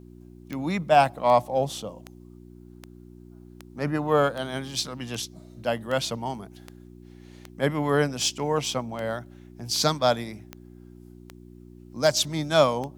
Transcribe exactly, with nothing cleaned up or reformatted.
do we back off also? Maybe we're, and just let me just digress a moment. Maybe we're in the store somewhere and somebody lets me know